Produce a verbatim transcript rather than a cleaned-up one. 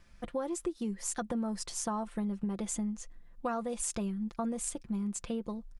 But what is the use of the most sovereign of medicines, while they stand on the sick man's table,